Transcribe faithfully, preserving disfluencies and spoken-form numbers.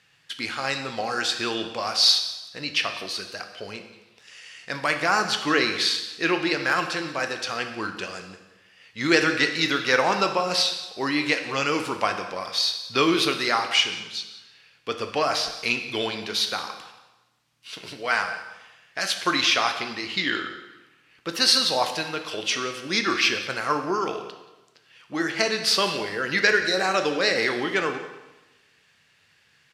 He's behind the Mars Hill bus, and he chuckles at that point. And by God's grace, it'll be a mountain by the time we're done. You either get, either get on the bus or you get run over by the bus. Those are the options. But the bus ain't going to stop. Wow, that's pretty shocking to hear. But this is often the culture of leadership in our world. We're headed somewhere, and you better get out of the way or we're going to